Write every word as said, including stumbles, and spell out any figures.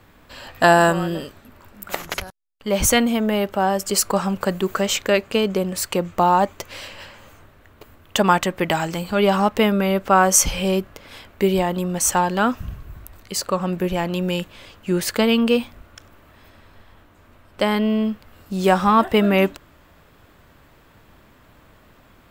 लहसुन है मेरे पास, जिसको हम कद्दूकश करके देन उसके बाद टमाटर पे डाल देंगे। और यहाँ पे मेरे पास है बिरयानी मसाला, इसको हम बिरयानी में यूज़ करेंगे। दैन यहाँ पे मेरे